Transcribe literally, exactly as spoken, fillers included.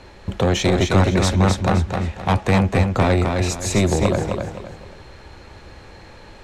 Toiši rigardis Martam atente kai est scivole.